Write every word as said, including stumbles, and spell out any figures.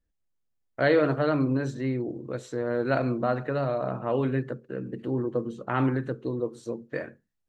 ايوه انا فعلا من الناس دي، بس آه، لا من بعد كده هقول اللي انت بت- بتقوله ده، بز- هعمل اللي انت بتقوله ده بالظبط يعني.